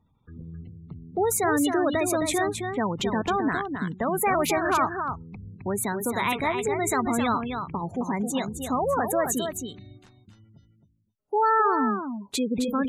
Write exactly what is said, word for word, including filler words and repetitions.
我想你给我带项圈，让我知道到哪你都在我身后。我想做个爱干净的小朋友，保护环境从我做起。哇，这个地方